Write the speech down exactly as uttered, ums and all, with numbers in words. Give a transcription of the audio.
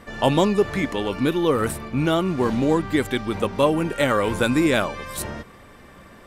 Among the people of Middle-earth, none were more gifted with the bow and arrow than the elves.